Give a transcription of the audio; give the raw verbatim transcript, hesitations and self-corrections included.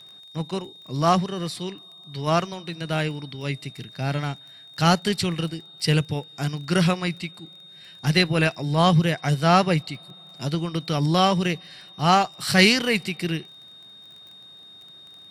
ನೋಕರು ಅಲ್ಲಾಹುರ ರಸೂಲ್ ದುವಾರ್ನೋಂಟು ಇನ್ನದಾಯ ಊರು ದುವಾಯ್ತಿಕ್ಕಿರು. ಕಾರಣ ಕಾತು ಚೊಲ್றது ചിലപ്പോ അനുഗ്രഹമായിത്തിക്കു, അതേപോലെ അള്ളാഹുരെ അദാബായിത്തിക്കു. അതുകൊണ്ടു അള്ളാഹുരെ ആ ഖൈർ ഐത്തിക്കറ്